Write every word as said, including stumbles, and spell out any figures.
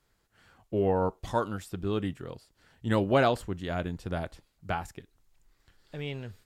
or partner stability drills. You know, what else would you add into that basket? I mean,